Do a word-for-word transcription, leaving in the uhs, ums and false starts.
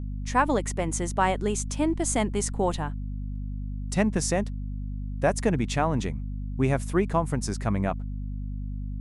travel expenses by at least ten percent this quarter. ten percent? That's going to be challenging. We have three conferences coming up.